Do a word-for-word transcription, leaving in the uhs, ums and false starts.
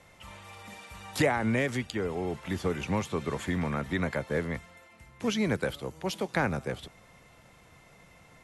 και ανέβηκε ο πληθωρισμός των τροφίμων αντί να κατέβει. Πώς γίνεται αυτό, πώς το κάνατε αυτό?